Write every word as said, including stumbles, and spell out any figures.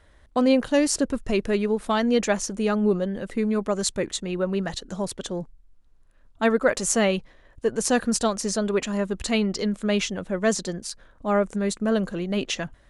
On the enclosed slip of paper you will find the address of the young woman of whom your brother spoke to me when we met at the hospital. I regret to say that the circumstances under which I have obtained information of her residence are of the most melancholy nature.